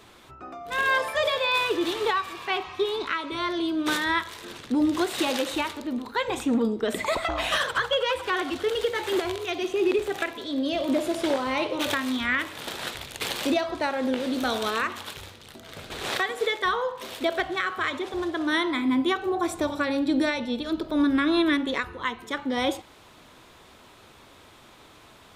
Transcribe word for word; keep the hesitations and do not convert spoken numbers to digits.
Nah, sudah deh. Jadi udah aku packing, ada lima bungkus ya guys ya, tapi bukan nasi bungkus. Oke guys, kalau gitu nih kita pindahin ya guys ya. Jadi seperti ini, udah sesuai urutannya. Jadi aku taruh dulu di bawah. Kalian sudah tahu dapatnya apa aja teman-teman. Nah, nanti aku mau kasih tahu ke kalian juga. Jadi untuk pemenang yang nanti aku acak guys,